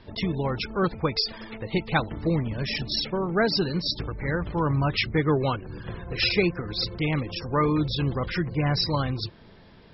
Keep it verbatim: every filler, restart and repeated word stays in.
Two large earthquakes that hit California should spur residents to prepare for a much bigger one. The shakers damaged roads and ruptured gas lines.